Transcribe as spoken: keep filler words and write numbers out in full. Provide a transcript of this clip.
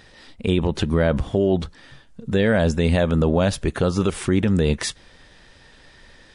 able to grab hold there as they have in the West because of the freedom they experience.